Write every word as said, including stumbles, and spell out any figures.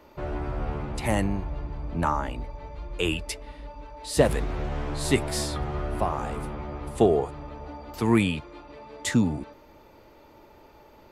ten, nine, eight, seven, six, five, four, three, two,